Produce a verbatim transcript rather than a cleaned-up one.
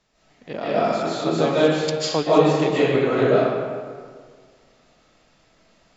Yeah, yeah. So, so sometimes all these things get recorded up.